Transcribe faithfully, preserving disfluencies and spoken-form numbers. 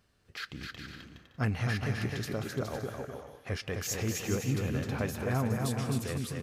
Ein Hashtag gibt es dafür auch. Hashtag Save Your Internet heißt er und ist schon selbst